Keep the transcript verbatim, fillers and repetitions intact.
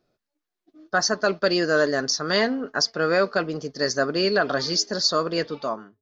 Passat el període de llançament, es preveu que el vint-i-tres d'abril el registre s'obri a tothom.